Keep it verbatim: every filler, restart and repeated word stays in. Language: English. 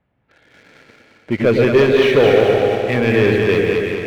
Because it is Sheol and it is big.